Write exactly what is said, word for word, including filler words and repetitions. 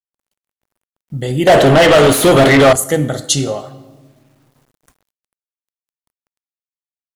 Begiratu nahi baduzu berriro azken bertsioa.